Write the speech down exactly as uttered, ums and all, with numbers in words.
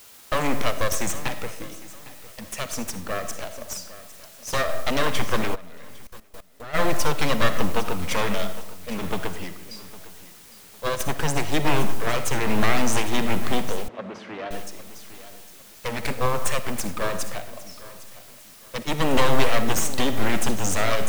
own pathos is apathy and taps into God's pathos. So I know what you're probably wondering. Why are we talking about the book of Jonah in the book of Hebrews? Well, it's because the Hebrew writer reminds the Hebrew people of this reality, that we can all tap into God's pathos. That even though we have this deep-rooted desire